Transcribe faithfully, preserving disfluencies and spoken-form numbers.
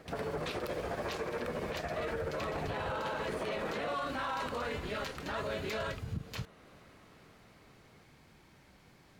Землю ногой бьет, ногой бьет.